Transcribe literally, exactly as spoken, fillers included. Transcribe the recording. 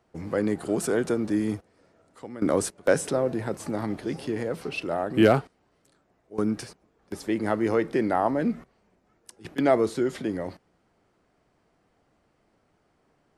Meine Großeltern, die kommen aus Breslau, die hat es nach dem Krieg hierher verschlagen. Ja. Und deswegen habe ich heute den Namen. Ich bin aber Söflinger.